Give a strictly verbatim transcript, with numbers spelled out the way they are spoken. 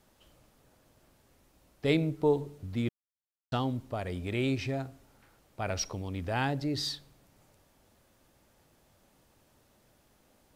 Tempo de oração para a igreja, para as comunidades.